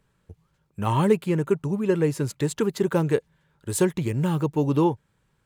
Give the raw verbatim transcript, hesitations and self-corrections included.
நாளைக்கு எனக்கு two wheeler licence test வச்சிருக்காங்க. ரிசல்ட் என்ன ஆகப் போகுதோ!